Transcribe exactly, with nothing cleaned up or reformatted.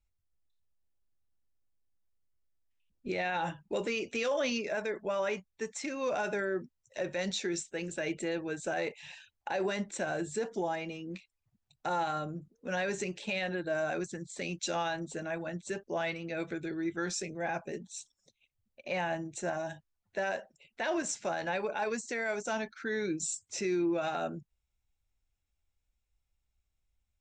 Yeah. Well, the the only other well, I the two other adventurous things I did was I I went uh, zip lining um, when I was in Canada. I was in Saint John's and I went zip lining over the reversing rapids, and uh, that that was fun. I, w- I was there. I was on a cruise to um,